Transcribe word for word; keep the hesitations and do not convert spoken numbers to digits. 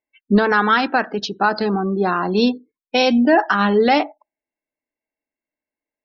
Non ha mai partecipato ai mondiali ed alle